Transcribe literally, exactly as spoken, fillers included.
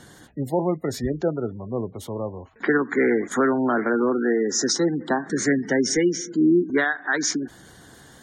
informa el presidente Andrés Manuel López Obrador. Creo que fueron alrededor de sesenta, sesenta y seis y ya hay cinco.